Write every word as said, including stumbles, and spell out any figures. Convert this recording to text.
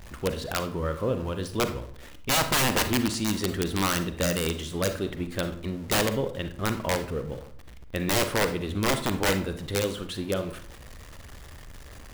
what is allegorical and what is literal. The outline that he receives into his mind at that age is likely to become indelible and unalterable, and therefore it is most important that the tales which the young